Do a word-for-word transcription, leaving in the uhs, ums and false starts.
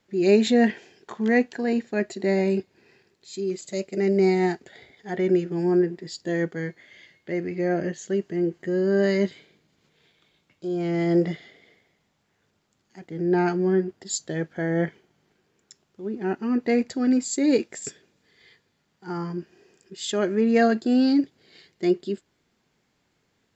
Beasia correctly for today. She is taking a nap. I didn't even want to disturb her. Baby girl is sleeping good. And I did not want to disturb her. But we are on day twenty-six. Um, short video again. Thank you.